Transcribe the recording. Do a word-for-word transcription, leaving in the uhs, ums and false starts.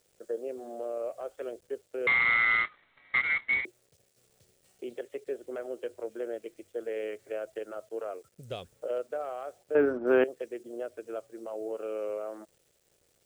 venim astfel încât intersecteze cu mai multe probleme decât cele create natural. Da. Da, astăzi, încă de dimineață, de la prima oră, am